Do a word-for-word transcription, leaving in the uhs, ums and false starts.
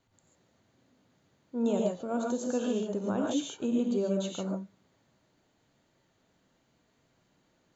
нет, просто скажи ты мальчик или девочка